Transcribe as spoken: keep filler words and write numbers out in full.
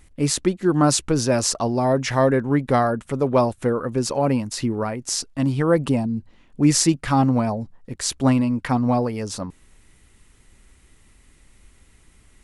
A speaker must possess a large-hearted regard for the welfare of his audience, he writes, and here again we see Conwell explaining Conwellianism.